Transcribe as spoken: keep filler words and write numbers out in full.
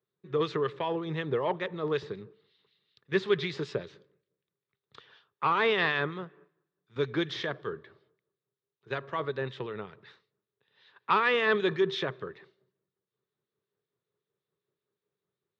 those who are following him, they're all getting to listen. This is what Jesus says. I am the good shepherd. Is that providential or not? I am the good shepherd.